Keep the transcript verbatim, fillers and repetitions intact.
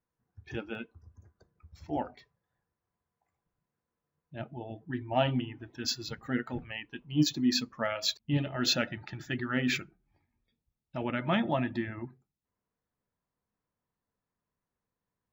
pivot, fork. That will remind me that this is a critical mate that needs to be suppressed in our second configuration. Now what I might want to do